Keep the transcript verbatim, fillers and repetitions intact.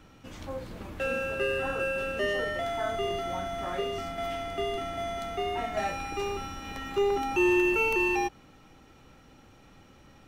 Each person will keep the cart. Usually the cart is one price. And that